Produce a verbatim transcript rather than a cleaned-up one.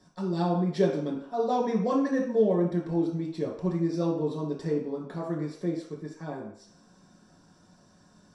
"Allow me, gentlemen, allow me one minute more," interposed Mitya, putting his elbows on the table and covering his face with his hands.